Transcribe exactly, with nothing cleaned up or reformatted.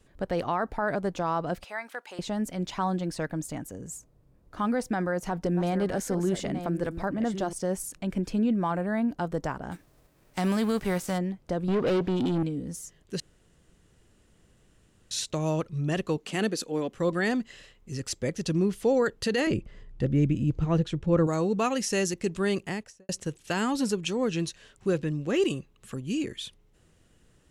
but they are part of the job of caring for patients in challenging circumstances. Congress members have demanded a solution from the Department of Justice and continued monitoring of the data. Emily Wu Pearson, W A B E News. The stalled medical cannabis oil program is expected to move forward today. W A B E politics reporter Raul Bali says it could bring access to thousands of Georgians who have been waiting for years.